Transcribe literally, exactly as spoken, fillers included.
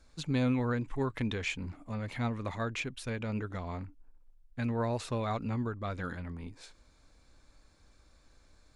These men were in poor condition on account of the hardships they had undergone, and were also outnumbered by their enemies.